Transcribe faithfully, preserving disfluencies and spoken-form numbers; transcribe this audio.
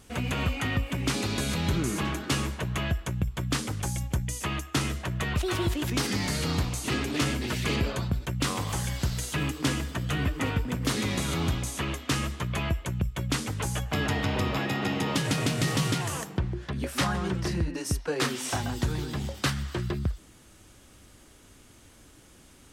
Space I'm dreaming.